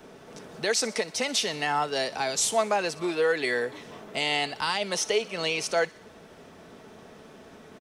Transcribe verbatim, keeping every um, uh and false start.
There's some contention now that I was swung by this booth earlier, and I mistakenly started